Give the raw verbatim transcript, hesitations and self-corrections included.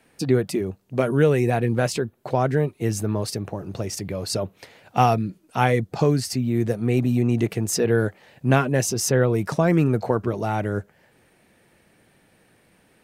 to do it too. But really that investor quadrant is the most important place to go. So um, I pose to you that maybe you need to consider not necessarily climbing the corporate ladder,